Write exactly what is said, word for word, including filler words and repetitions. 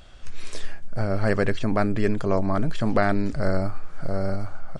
ហើយអ្វីដែលខ្ញុំបានរៀនកន្លងមកហ្នឹងខ្ញុំបាន